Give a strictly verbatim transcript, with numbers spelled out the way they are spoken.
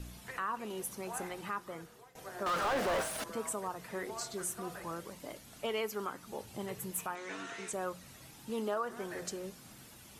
avenues to make something happen. But regardless, it takes a lot of courage to just move forward with it. It is remarkable, and it's inspiring, and so you know a thing or two.